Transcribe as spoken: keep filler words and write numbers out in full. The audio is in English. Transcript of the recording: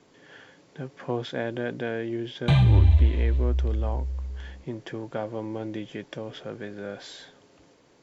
The post added the user would be able to log into government digital services.